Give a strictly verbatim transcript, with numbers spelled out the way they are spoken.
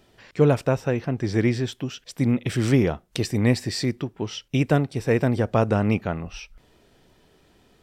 Και όλα αυτά θα είχαν τις ρίζες τους στην εφηβεία και στην αίσθησή του πως ήταν και θα ήταν για πάντα ανίκανος.